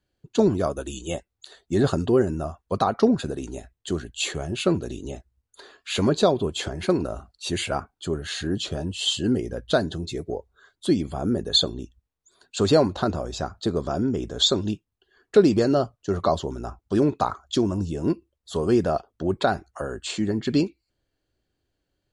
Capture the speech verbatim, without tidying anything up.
重要的理念，也是很多人呢不大重视的理念，就是全胜的理念。什么叫做全胜呢？其实啊，就是十全十美的战争结果，最完美的胜利。首先我们探讨一下这个完美的胜利，这里边呢就是告诉我们呢，不用打就能赢，所谓的不战而屈人之兵。